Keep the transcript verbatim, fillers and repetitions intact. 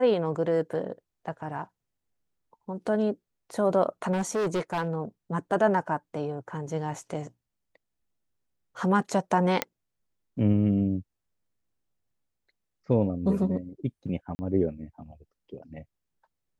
人のグループだから、本当にちょうど楽しい時間の真っ只中っていう感じがして、ハマっちゃったね。うーん、そうなんだよね。一気にハマるよね、ハマるときはね。